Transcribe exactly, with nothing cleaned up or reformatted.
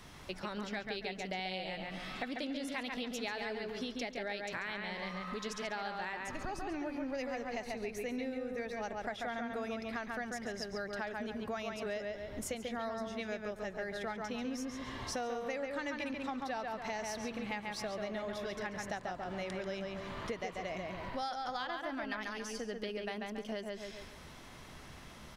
Econ Trophy again today, and everything just kind of came together. We peaked at the right time, and we just hit all of that. The girls have been working really hard the past few weeks. They knew there was a lot of pressure on them going into conference because we're tied with Nippon going into it, and Saint Charles and Geneva both had very strong teams. So they were kind of getting pumped up the past week and a half or so. They know it's really time to step up, and they really did that today. Well, a lot of them are not used to the big events because